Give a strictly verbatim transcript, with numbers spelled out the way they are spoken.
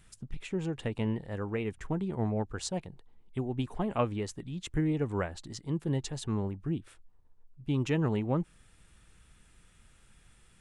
If the pictures are taken at a rate of twenty or more per second, it will be quite obvious that each period of rest is infinitesimally brief, being generally one